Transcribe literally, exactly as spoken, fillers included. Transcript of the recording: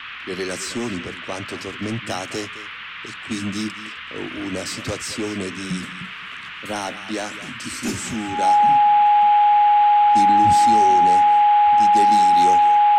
le relazioni per quanto tormentate, e quindi una situazione di rabbia, di chiusura, di illusione, di delirio.